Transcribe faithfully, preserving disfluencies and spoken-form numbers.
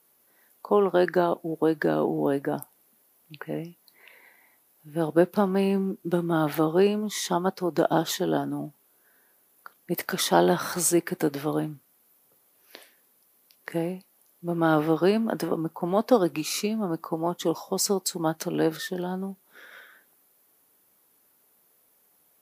כל רגע הוא רגע הוא רגע, אוקיי? והרבה פעמים במעברים שם התודעה שלנו מתקשה להחזיק את הדברים, אוקיי? במעברים, המקומות הרגישים, המקומות של חוסר תשומת הלב שלנו,